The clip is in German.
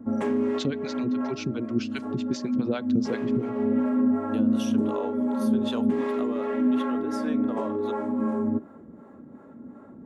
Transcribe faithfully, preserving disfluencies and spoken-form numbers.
Zeugnissen zu pushen, wenn du schriftlich ein bisschen versagt hast, sag ich mal. Ja, das stimmt auch. Das finde ich auch gut, aber nicht nur deswegen, aber so